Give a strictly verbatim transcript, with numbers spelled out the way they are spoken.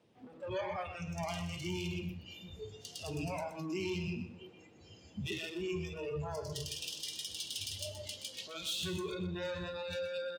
وتوحد المعاندين المعبدين بأليم العقاب. وأشهد أن لا